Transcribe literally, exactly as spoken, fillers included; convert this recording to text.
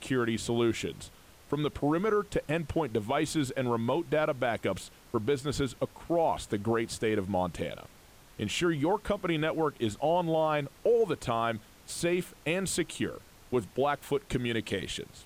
security solutions. From the perimeter to endpoint devices and remote data backups for businesses across the great state of Montana. Ensure your company network is online all the time, safe and secure with Blackfoot Communications.